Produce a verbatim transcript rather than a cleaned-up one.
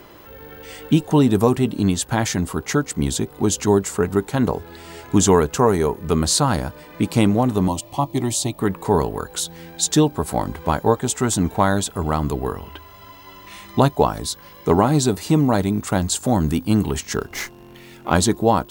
Equally devoted in his passion for church music was George Frederick Handel, whose oratorio, The Messiah, became one of the most popular sacred choral works, still performed by orchestras and choirs around the world. Likewise, the rise of hymn writing transformed the English church. Isaac Watts